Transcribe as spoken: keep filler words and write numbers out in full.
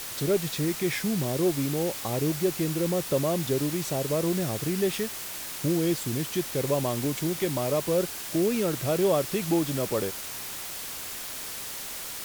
અચરજ છે કે શું મારો વીમો આરોગ્ય કેન્દ્રમાં તમામ જરૂરી સારવારોને આવરી લેશે? હું એ સુનિશ્ચિત કરવા માંગુ છું કે મારા પર કોઈ અણધાર્યો આર્થિક બોજ ન પડે.